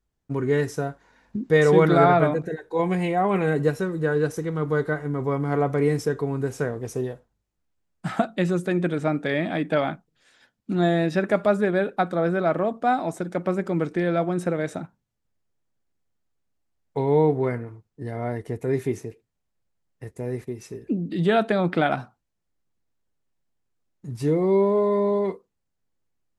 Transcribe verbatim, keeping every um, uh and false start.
hamburguesa, pero Sí, bueno, de repente claro. te la comes y, ah, bueno, ya sé, ya, ya sé que me puede, ca- me puede mejorar la experiencia con un deseo, qué sé yo. Eso está interesante, ¿eh? Ahí te va. Eh, ser capaz de ver a través de la ropa o ser capaz de convertir el agua en cerveza. Oh, bueno, ya va, es que está difícil, está difícil. Yo la tengo clara. Yo